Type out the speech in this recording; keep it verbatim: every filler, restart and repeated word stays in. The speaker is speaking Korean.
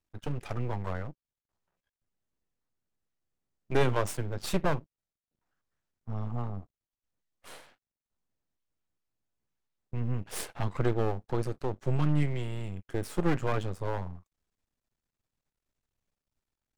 좀 다른 건가요? 네, 맞습니다. 치밥. 아하. 음, 아, 그리고 거기서 또 부모님이 그 술을 좋아하셔서,